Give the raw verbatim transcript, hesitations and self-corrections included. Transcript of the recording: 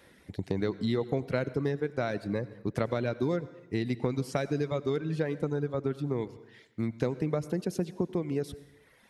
Entendeu? E ao contrário também é verdade, né? O trabalhador, ele quando sai do elevador, ele já entra no elevador de novo. Então tem bastante essa dicotomia